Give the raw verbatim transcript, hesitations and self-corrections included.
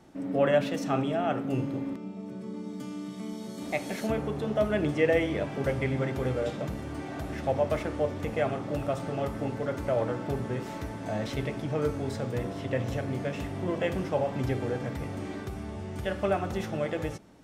পরে আসে সামিয়া আর কুন্তু। একটা সময় পর্যন্ত আমরা নিজেরাই প্রোডাক্ট ডেলিভারি করে বেড়াতাম। সবাব আসার পর থেকে আমার কোন কাস্টমার কোন প্রোডাক্টটা অর্ডার করবে, সেটা কিভাবে পৌঁছাবে, সেটার হিসাব নিকাশ পুরোটা এখন সবাব নিজে করে থাকে। যার ফলে আমার যে সময়টা বেশি